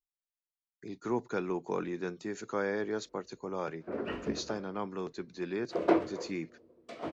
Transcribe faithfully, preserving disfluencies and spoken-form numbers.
Il-grupp kellu wkoll jidentifika areas partikolari fejn stajna nagħmlu tibdiliet u titjib.